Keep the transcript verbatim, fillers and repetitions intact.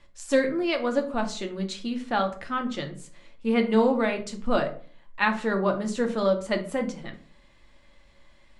Certainly it was a question which he felt conscience he had no right to put after what Mister Phillips had said to him.